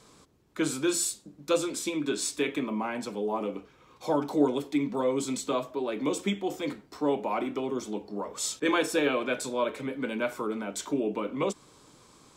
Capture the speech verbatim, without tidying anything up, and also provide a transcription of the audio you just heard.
because this doesn't seem to stick in the minds of a lot of hardcore lifting bros and stuff, but like most people think pro bodybuilders look gross. They might say, oh, that's a lot of commitment and effort and that's cool, but most